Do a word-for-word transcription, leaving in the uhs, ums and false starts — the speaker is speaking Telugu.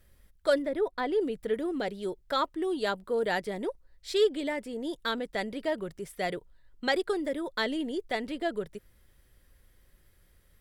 కొందరు అలీ మిత్రుడు మరియు ఖాప్లూ యాబ్గో రాజాను షీ గిలాజీని ఆమె తండ్రిగా గుర్తిస్తారు, మరికొందరు అలీని తండ్రిగా గుర్తిస్తారు.